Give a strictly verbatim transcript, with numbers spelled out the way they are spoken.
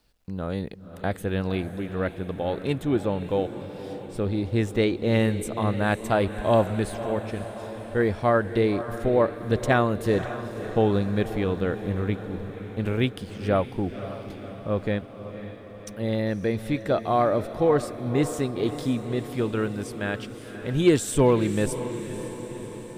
you know, accidentally redirected the ball into his own goal. So he, his day ends on that type of misfortune. Very hard day for the talented holding midfielder Enrique, Enrique João Ku. Okay. And Benfica are, of course, missing a key midfielder in this match. And he is sorely missed.